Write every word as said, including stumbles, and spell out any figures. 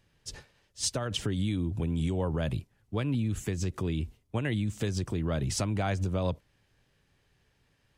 starts for you when you're ready. When do you physically, when are you physically ready? Some guys develop